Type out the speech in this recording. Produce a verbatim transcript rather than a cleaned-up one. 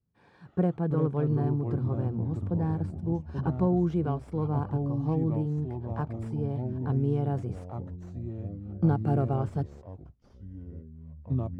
Prepadol voľnému trhovému hospodárstvu a používal slová ako holding, akcie a miera zisku. Naparoval sa